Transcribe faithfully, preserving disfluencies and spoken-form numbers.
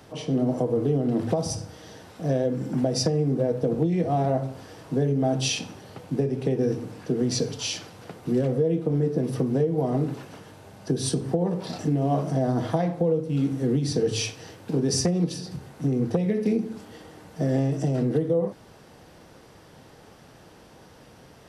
Of a Lebanon Plus uh, by saying that uh, we are very much dedicated to research. We are very committed from day one to support you know, uh, high quality research with the same integrity uh, and rigor.